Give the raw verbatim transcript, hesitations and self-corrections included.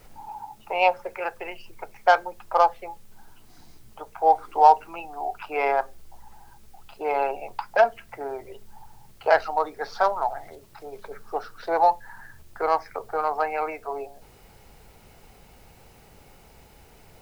tem essa característica de estar muito próximo do povo do Alto Minho, o que é, o que é importante que, que haja uma ligação, não é? E que, que as pessoas percebam que eu não, que eu não venho ali do